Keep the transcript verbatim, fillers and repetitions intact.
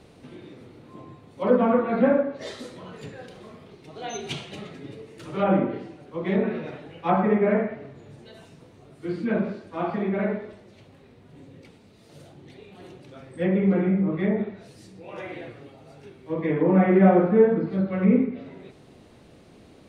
What is the order structure? Madrali. Okay. Partially correct. Business. Partially correct. Making money. Okay. Okay. Own idea. Business money.